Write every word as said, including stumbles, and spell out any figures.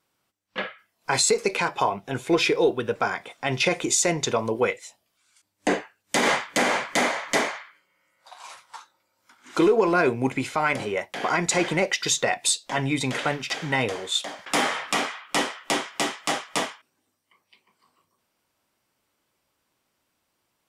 I sit the cap on and flush it up with the back and check it's centred on the width. Glue alone would be fine here, but I'm taking extra steps and using clenched nails.